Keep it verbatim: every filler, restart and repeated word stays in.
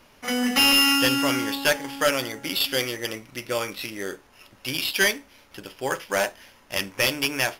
Then from your second fret on your B string, you're going to be going to your D string, to the fourth fret, and bending that